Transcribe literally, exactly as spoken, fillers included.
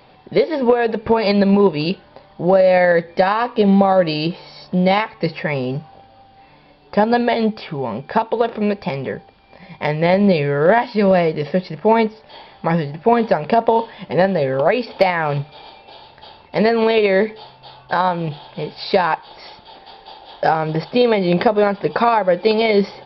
This is where the point in the movie where Doc and Marty snack the train, turn the men to uncouple it from the tender, and then they rush away to switch the points, Marty switch the points, uncouple, and then they race down. And then later, um, it shots um, the steam engine coupling onto the car, but the thing is,